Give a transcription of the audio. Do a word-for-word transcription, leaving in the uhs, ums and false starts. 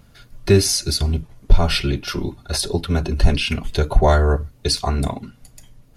This is only partially true, as the ultimate intention of the acquirer is unknown.